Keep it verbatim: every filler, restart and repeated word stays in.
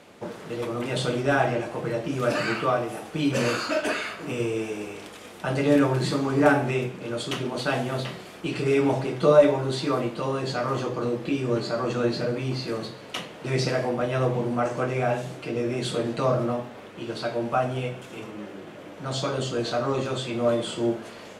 de la economía solidaria, las cooperativas, las mutuales, las pymes, eh, han tenido una evolución muy grande en los últimos años y creemos que toda evolución y todo desarrollo productivo, desarrollo de servicios, debe ser acompañado por un marco legal que le dé su entorno y los acompañe en, no solo en su desarrollo, sino en su